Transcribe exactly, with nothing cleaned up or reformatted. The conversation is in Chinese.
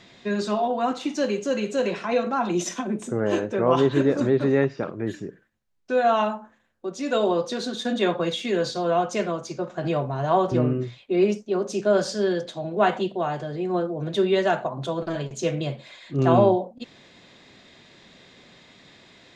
就是说哦，我要去这里，这里，这里，还有那里这样子，对，主要对吧？没时间没时间想这些。对啊，我记得我就是春节回去的时候，然后见到几个朋友嘛，然后有嗯有一有几个是从外地过来的，因为我们就约在广州那里见面，然嗯后